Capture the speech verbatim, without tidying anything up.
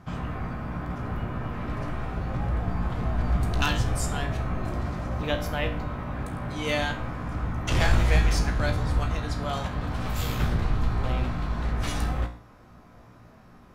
I just got sniped. You got sniped? Yeah. Apparently Family Sniper Rifle's one hit as well.